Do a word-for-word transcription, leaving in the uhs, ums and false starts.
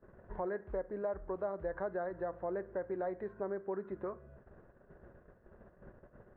Folate প্যাপিলার প্রদাহ দেখা যায়, যা ফলেট প্যাপিলাইটিস নামে পরিচিত।